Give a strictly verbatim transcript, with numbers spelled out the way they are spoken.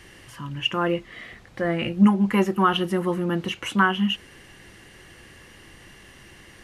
na história, que tem, não quer dizer que não haja desenvolvimento das personagens.